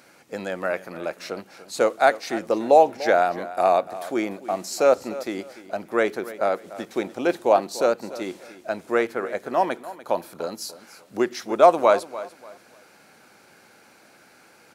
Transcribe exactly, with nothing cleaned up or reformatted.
in the American election. So actually the logjam uh, between uncertainty and greater, uh, between political uncertainty and greater economic confidence, which would otherwise